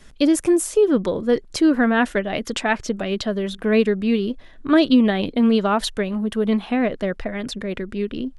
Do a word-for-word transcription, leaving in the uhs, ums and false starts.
It is conceivable that two hermaphrodites attracted by each other's greater beauty might unite and leave offspring which would inherit their parents' greater beauty.